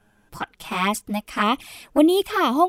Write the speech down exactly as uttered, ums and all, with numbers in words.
พอดแคสต์นะคะวันนี้ค่ะห้อง